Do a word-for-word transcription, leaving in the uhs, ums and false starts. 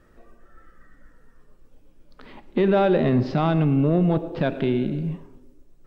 إذا الإنسان مو متقي